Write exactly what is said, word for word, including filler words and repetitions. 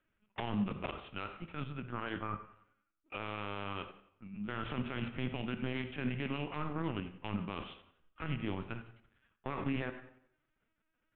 on the bus, not because of the driver. Uh, there are sometimes people that may tend to get a little unruly on the bus. How do you deal with that? Well, we have